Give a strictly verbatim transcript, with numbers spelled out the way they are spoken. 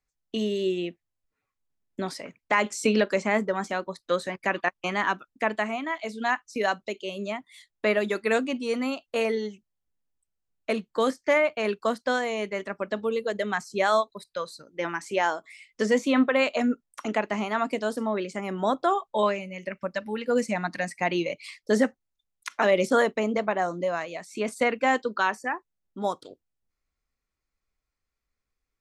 y no sé, taxi, lo que sea, es demasiado costoso en Cartagena. Cartagena es una ciudad pequeña, pero yo creo que tiene el, el coste, el costo de, del transporte público es demasiado costoso, demasiado. Entonces siempre en, en Cartagena más que todo se movilizan en moto o en el transporte público que se llama Transcaribe. Entonces, a ver, eso depende para dónde vayas. Si es cerca de tu casa, moto.